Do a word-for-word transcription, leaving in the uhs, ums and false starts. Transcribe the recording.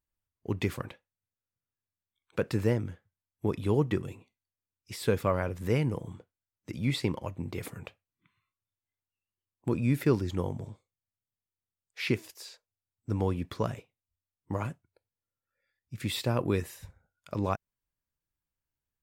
or different. But to them, what you're doing is so far out of their norm that you seem odd and different. What you feel is normal shifts the more you play, right? If you start with a light